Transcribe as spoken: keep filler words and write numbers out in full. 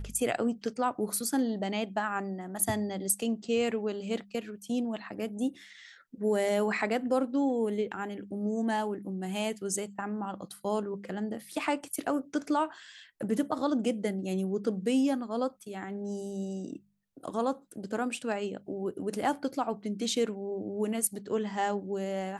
كتيرة قوي بتطلع، وخصوصا للبنات بقى، عن مثلا السكين كير والهير كير روتين والحاجات دي، و- وحاجات برضو ل- عن الأمومة والأمهات وازاي تتعامل مع الأطفال والكلام ده. في حاجات كتير قوي بتطلع بتبقى غلط جدا يعني، وطبيا غلط يعني، غلط بطريقة مش طبيعية، و- وتلاقيها بتطلع وبتنتشر و... وناس بتقولها،